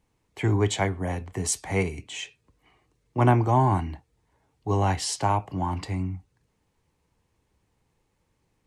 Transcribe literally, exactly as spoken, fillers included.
through which I read this page. When I'm gone, will I stop wanting?